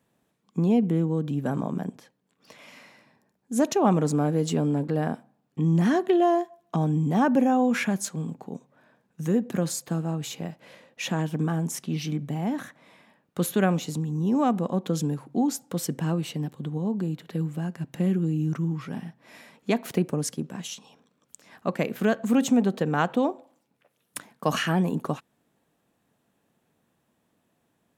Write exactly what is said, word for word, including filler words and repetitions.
Nie było diwa moment. Zaczęłam rozmawiać i on nagle, nagle on nabrał szacunku. Wyprostował się szarmancki Gilbert. Postura mu się zmieniła, bo oto z mych ust posypały się na podłogę i tutaj uwaga, perły i róże. Jak w tej polskiej baśni. Okej, okay, wr- wróćmy do tematu. Kochany i kochany.